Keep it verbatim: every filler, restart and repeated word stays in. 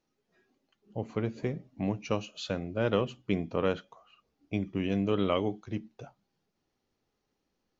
Ofrece muchos senderos pintorescos, incluyendo el lago Cripta.